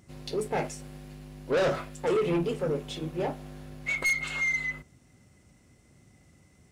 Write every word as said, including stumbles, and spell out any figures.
Who's that? Well, are you ready for the trivia?